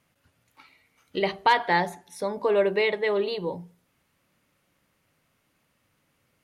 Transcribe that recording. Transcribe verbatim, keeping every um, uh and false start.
Las patas son color verde olivo.